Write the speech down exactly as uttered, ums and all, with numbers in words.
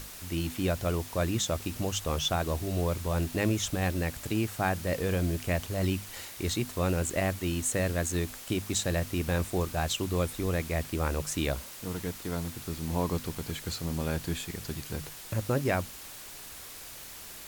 fiatalokkal is, akik mostanság a humorban nem ismernek tréfát, de örömüket lelik, és itt van az erdélyi szervezők képviseletében Forgács Rudolf. Jó reggelt kívánok, szia! Jó reggelt kívánok, üdvözlöm a hallgatókat, és köszönöm a lehetőséget, hogy itt lehet. Hát nagyjából